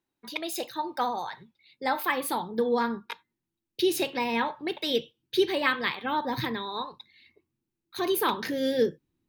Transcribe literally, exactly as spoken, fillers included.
ที่ไม่เช็คห้องก่อนแล้วไฟสองดวงพี่เช็คแล้วไม่ติดพี่พยายามหลายรอบแล้วค่ะน้องข้อที่สองคือ